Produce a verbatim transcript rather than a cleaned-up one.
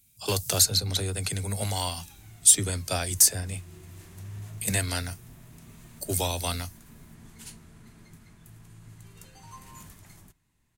aloittaa sen semmoisen jotenkin niin kuin omaa syvempää itseäni enemmän kuvaavan